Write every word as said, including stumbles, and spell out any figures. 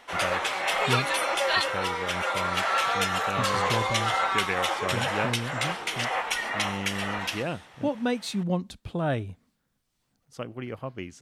Both. Yep. Okay, one point. And, um, Go Bear, sorry. Yeah. Yeah. Yeah. Yeah. And, yeah. What makes you want to play? It's like, what are your hobbies?